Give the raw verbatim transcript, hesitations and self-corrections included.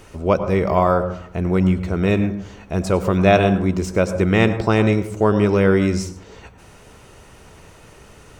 what they are and when you come in. And so from that end, we discussed demand planning, formularies,